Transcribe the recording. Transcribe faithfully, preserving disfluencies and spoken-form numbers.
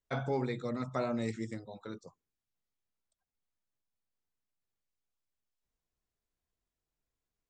Es público, no es para un edificio en concreto.